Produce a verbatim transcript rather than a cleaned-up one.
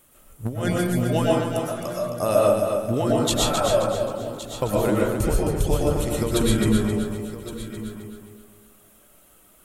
One, one, uh, one child of whatever play can go to the